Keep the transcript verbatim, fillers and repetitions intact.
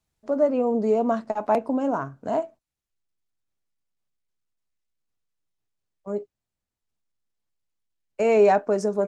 Poderia um dia marcar para ir comer lá, né? Oi. Ei, ah, pois eu vou